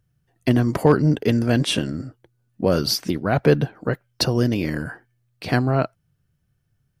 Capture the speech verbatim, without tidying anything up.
An important invention was the rapid rectilinear camera.